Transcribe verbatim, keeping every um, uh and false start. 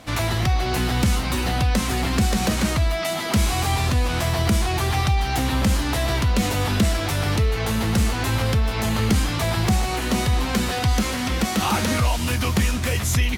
Огромный дубинкой цинь